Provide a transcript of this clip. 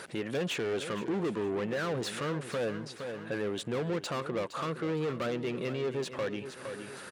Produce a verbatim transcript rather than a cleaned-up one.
The adventurers from Oogaboo were now his firm friends, and there was no more talk about conquering and binding any of his party.